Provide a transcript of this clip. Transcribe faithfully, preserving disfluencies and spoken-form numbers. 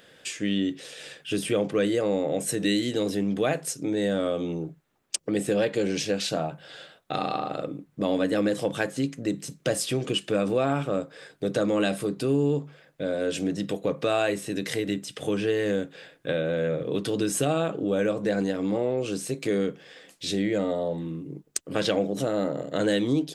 Je suis, je suis employé en, en C D I dans une boîte, mais, euh, mais c'est vrai que je cherche à, à bah, on va dire, mettre en pratique des petites passions que je peux avoir, euh, notamment la photo. Euh, je me dis pourquoi pas essayer de créer des petits projets euh, euh, autour de ça. Ou alors dernièrement, je sais que j'ai eu un, enfin, j'ai rencontré un, un ami